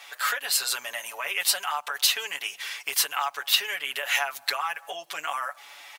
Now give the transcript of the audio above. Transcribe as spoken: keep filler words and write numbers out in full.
criticism in any way. It's an opportunity. It's an opportunity to have God open our